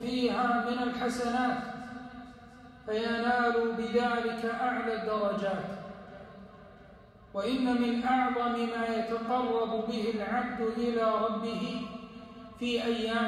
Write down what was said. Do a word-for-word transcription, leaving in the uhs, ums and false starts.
فيها من الحسنات فينال بذلك أعلى الدرجات. وإن من أعظم ما يتقرب به العبد إلى ربه في أيام